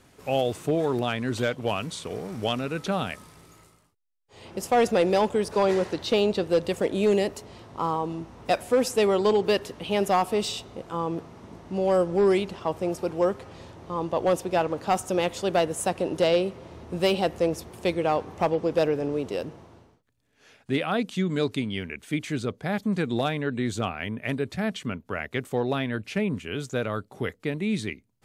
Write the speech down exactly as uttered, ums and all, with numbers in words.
all four liners at once or one at a time. As far as my milkers going with the change of the different unit, um, at first they were a little bit hands-off-ish, um, more worried how things would work. Um, but once we got them accustomed, actually by the second day, they had things figured out probably better than we did. The I Q milking unit features a patented liner design and attachment bracket for liner changes that are quick and easy.